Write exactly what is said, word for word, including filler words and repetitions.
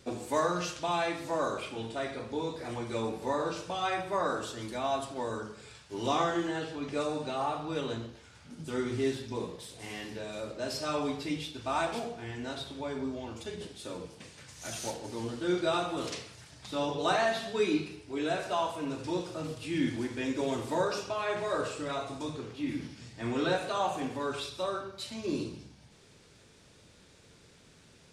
Verse by verse. We'll take a book and we go verse by verse in God's Word, learning as we go, God willing, through His books. And uh, that's how we teach the Bible, and that's the way we want to teach it. So that's what we're going to do, God willing. So last week, we left off in the book of Jude. We've been going verse by verse throughout the book of Jude. And we left off in verse thirteen.